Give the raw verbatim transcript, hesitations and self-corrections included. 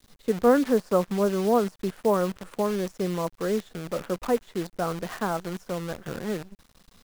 She burned herself more than once before in performing the same operation, but her pipe she was bound to have, and so met her end.